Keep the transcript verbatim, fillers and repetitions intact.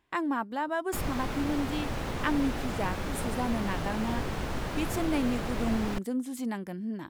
आं माब्लाबाबो सानाखैमोन दि आंनि फ्रिजआ गुसु जानो नागारना बे चेन्नाईनि गुदुंजों जुजिनांगोन होन्ना।